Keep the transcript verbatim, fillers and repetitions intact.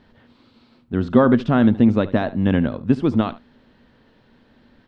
There was garbage time and things like that. No, no, no. This was not